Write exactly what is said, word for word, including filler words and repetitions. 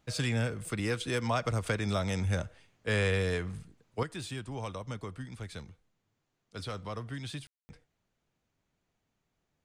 Selina, fordi jeg, jeg mig har fat i en lang ende her. Øh, rygtet siger, at du har holdt op med at gå i byen, for eksempel. Altså, var du i byen sidst?